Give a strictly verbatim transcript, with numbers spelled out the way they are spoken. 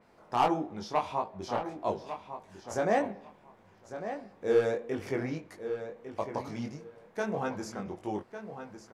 تعالوا نشرحها بشكل اوضح. زمان زمان آه الخريج آه التقليدي كان مهندس، كان دكتور، كان مهندس